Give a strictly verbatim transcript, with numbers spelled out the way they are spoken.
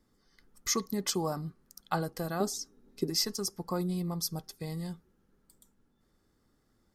Wprzód nie czułem, ale teraz, kiedy siedzę spokojnie i mam zmartwienie...